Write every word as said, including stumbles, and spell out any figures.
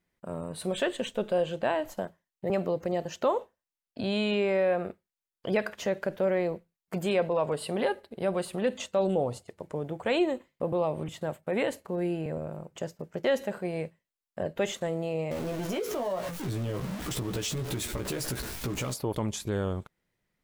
э, сумасшедшее, что-то ожидается, но не было понятно что. И я как человек, который... Где я была восемь лет, я восемь лет читала новости по поводу Украины, была вовлечена в повестку и э, участвовала в протестах, и э, точно не, не бездействовала. Извини, чтобы уточнить, то есть в протестах ты участвовала в том числе...